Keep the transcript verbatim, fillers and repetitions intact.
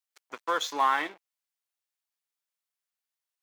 the first line